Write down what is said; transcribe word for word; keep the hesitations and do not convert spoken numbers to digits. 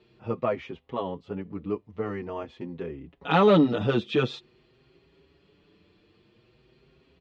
herbaceous plants, and it would look very nice indeed. Alan has just